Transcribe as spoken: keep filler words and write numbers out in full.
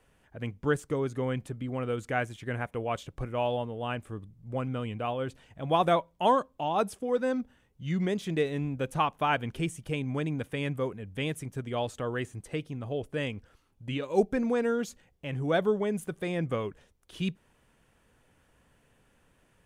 I think Briscoe is going to be one of those guys that you're going to have to watch to put it all on the line for one million dollars. And while there aren't odds for them, you mentioned it in the top five, and Casey Kane winning the fan vote and advancing to the All-Star race and taking the whole thing. The open winners and whoever wins the fan vote keep